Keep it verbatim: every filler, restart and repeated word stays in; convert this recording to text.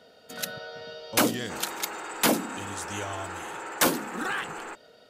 Oh yeah, it is the army. Run!